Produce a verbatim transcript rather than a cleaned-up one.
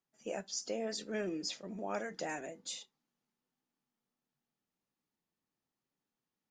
The upstairs rooms from water damage.